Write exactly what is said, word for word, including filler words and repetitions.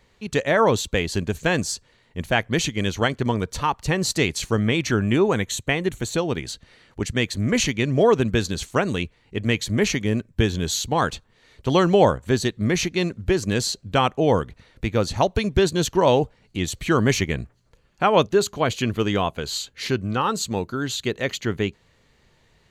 to aerospace and defense. In fact, Michigan is ranked among the top ten states for major new and expanded facilities, which makes Michigan more than business-friendly. It makes Michigan business-smart. To learn more, visit michigan business dot org, because helping business grow is pure Michigan. How about this question for the office? Should non-smokers get extra vacation?